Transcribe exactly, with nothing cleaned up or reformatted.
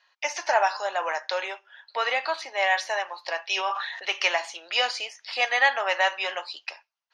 Este trabajo de laboratorio podría considerarse demostrativo de que la simbiosis genera novedad biológica.